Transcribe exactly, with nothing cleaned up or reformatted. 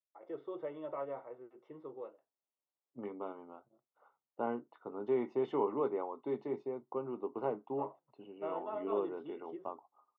啊，就说出来应该大家还是听说过的。明白明白。当然，可能这些是我弱点，我对这些关注的不太多，就是这种娱乐的这种八卦。